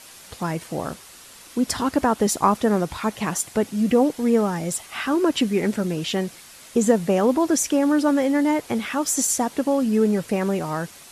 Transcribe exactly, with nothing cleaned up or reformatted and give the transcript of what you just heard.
applied for. We talk about this often on the podcast, but you don't realize how much of your information is available to scammers on the internet and how susceptible you and your family are